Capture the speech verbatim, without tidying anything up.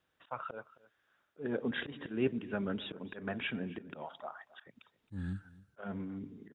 einfache äh, und schlichte Leben dieser Mönche und der Menschen in Lindau da einfängt. Mhm. Ähm,